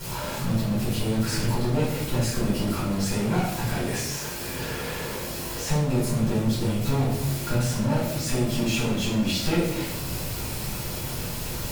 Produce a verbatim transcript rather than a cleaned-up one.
文字の適用を良くすることで安くできる可能性が高いです。先月の電気代とガスの請求書を準備して